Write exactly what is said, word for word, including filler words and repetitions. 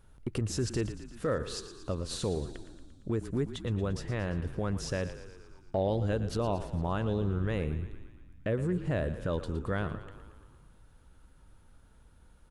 It consisted, first, of a sword, with which in one's hand if one said, "All heads off, mine alone remain," every head fell to the ground.